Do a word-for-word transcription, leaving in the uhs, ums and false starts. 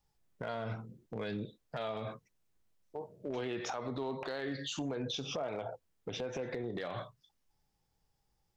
那我们呃，我我也差不多该出门吃饭了，我下次再跟你聊。